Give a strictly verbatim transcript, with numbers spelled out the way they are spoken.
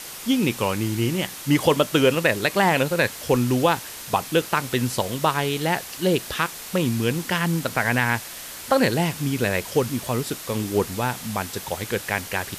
ยิ่งในกรณีนี้เนี่ยมีคนมาเตือนตั้งแต่แรกๆนะตั้งแต่คนรู้ว่าบัตรเลือกตั้งเป็นสองใบและเลขพรรคไม่เหมือนกันต่างๆนานาตั้งแต่แรกมีหลายๆคนมีความรู้สึกกังวลว่ามันจะก่อให้เกิดการกาผิด